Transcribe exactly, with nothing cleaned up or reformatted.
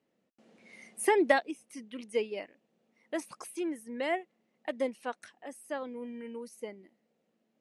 Sanda i tetteddu Lezzayer? D asteqsi nezmer ad d-nfaq ass-a n wussan.